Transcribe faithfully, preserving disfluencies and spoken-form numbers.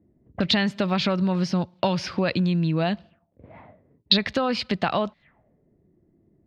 to często wasze odmowy są oschłe i niemiłe, że ktoś pyta o